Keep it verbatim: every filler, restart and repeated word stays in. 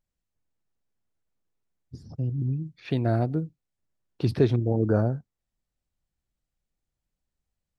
Sim, finado, que esteja em bom lugar.